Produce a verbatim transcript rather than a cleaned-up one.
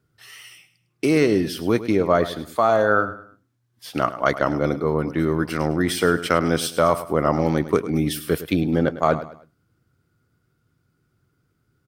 Is Wiki of Ice and Fire. It's not like I'm going to go and do original research on this stuff when I'm only putting these fifteen minute pod.